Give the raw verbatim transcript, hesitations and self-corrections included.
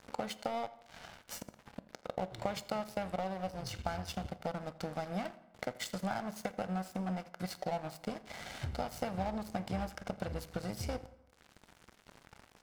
кој што од кој што се вродува значи паничното пореметување. Како што знаеме, секој од нас има некакви склоности. Тоа се во однос на генетската предиспозиција